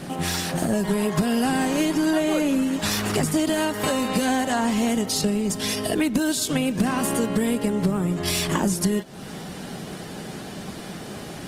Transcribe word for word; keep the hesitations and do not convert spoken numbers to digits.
Agree politely. Guess that I forgot I had a choice. Let me push me past the breaking point. I stood